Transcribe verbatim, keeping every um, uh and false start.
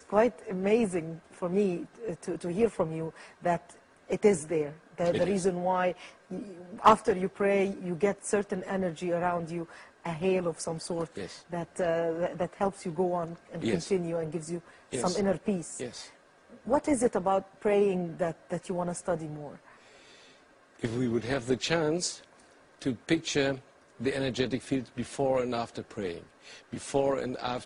It's quite amazing for me to, to hear from you that it is there. The, the reason why after you pray, you get certain energy around you, a hail of some sort, yes. that, uh, that, that helps you go on and yes. continue and gives you yes. some inner peace. Yes. What is it about praying that, that you want to study more? If we would have the chance to picture the energetic field before and after praying, before and after